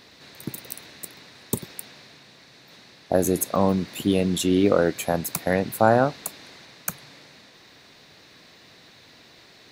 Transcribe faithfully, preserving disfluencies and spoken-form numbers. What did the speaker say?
as its own P N G or transparent file.